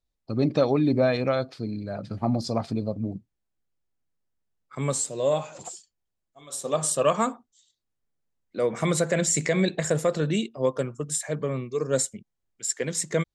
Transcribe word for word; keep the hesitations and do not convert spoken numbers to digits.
طب انت قول لي بقى ايه رايك في ال- في محمد صلاح في ليفربول؟ محمد صلاح محمد صلاح الصراحه، لو محمد صلاح كان نفسي يكمل اخر فتره دي، هو كان المفروض يستحق بالون دور رسمي، بس كان نفسي يكمل